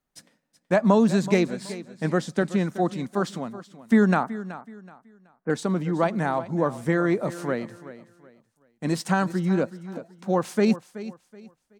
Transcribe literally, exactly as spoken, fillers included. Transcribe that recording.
that Moses gave us in verses thirteen and fourteen. First one, fear not. There are some of you right now who are very afraid. And it's time for you to pour faith